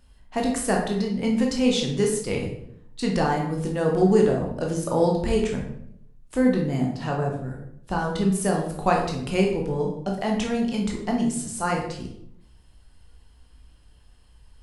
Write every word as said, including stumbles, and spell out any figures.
had accepted an invitation this day to dine with the noble widow of his old patron. Ferdinand, however, found himself quite incapable of entering into any society.